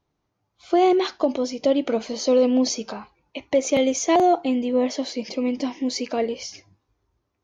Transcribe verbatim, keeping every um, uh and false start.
Fue además compositor y profesor de música, especializado en diversos instrumentos musicales.